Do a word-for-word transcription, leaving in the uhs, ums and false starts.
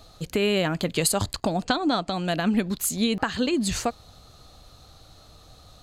était en quelque sorte content d'entendre Mme Leboutillier parler du phoque.